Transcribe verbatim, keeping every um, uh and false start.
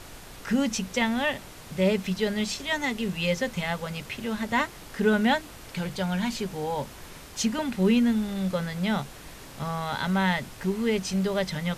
그 직장을 내 비전을 실현하기 위해서 대학원이 필요하다? 그러면 결정을 하시고 지금 보이는 거는요. 어, 아마 그 후에 진도가 전혀